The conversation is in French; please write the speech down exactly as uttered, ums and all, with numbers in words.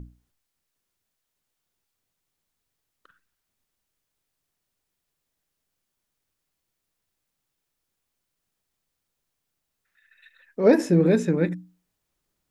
Ouais, c'est vrai, c'est vrai.